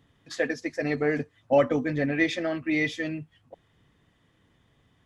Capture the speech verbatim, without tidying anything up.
statistics enabled or token generation on creation,